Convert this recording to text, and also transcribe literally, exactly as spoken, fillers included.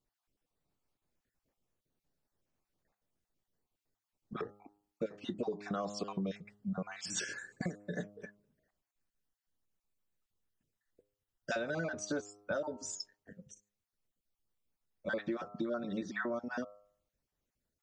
But, but people can also make noise. I don't know, it's just elves. Alright, do you want, do you want an easier one now?